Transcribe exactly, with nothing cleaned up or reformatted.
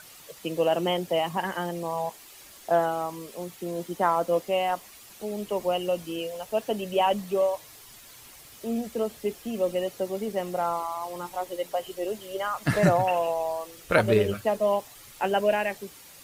singolarmente hanno um, un significato, che è appunto quello di una sorta di viaggio introspettivo, che detto così sembra una frase del Baci Perugina, però abbiamo iniziato a lavorare a questo